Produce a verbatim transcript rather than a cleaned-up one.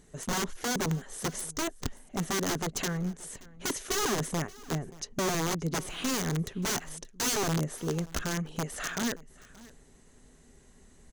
was no feebleness of step as at other times. His frame was not bent, nor did his hand rest ominously upon his heart.